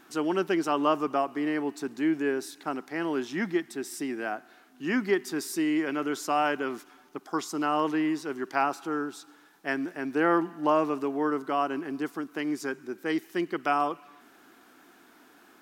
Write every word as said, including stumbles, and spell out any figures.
So one of the things I love about being able to do this kind of panel is you get to see that. You get to see another side of the personalities of your pastors and, and their love of the Word of God and, and different things that, that they think about.